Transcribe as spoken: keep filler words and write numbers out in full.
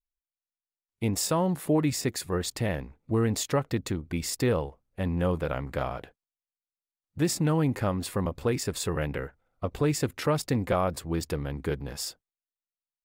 In Psalm forty-six verse ten, we're instructed to be still and know that I'm God. This knowing comes from a place of surrender, a place of trust in God's wisdom and goodness.